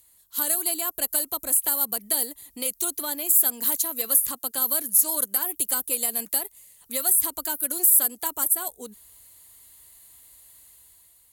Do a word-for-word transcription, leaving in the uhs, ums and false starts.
हरवलेल्या प्रकल्प प्रस्तावाबद्दल नेतृत्वाने संघाच्या व्यवस्थापकावर जोरदार टीका केल्यानंतर व्यवस्थापकाकडून संतापाचा उद्